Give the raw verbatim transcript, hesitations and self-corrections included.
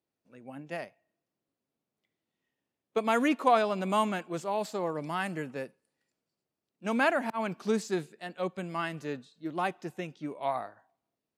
Only one day. But my recoil in the moment was also a reminder that no matter how inclusive and open-minded you like to think you are,